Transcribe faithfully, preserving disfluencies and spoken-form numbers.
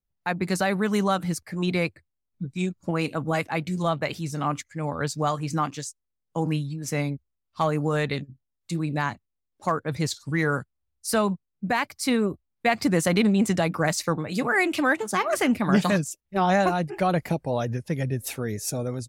I, because I really love his comedic viewpoint of life. I do love that he's an entrepreneur as well. He's not just only using Hollywood and doing that part of his career. So back to back to this. I didn't mean to digress from you were in commercials. I was in commercials. Yes. No, I, I got a couple. I did think I did three. So there was